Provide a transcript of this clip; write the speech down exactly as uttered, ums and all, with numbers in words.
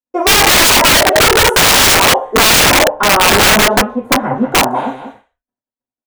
แล้วเรามาคิดสถานที่ก่อนไหม